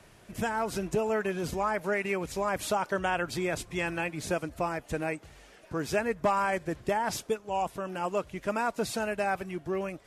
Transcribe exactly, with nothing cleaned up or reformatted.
thousand Dillard. It is live radio. It's live Soccer Matters, E S P N ninety-seven point five tonight. Presented by the Daspit Law Firm. Now, look, you come out to Senate Avenue Brewing,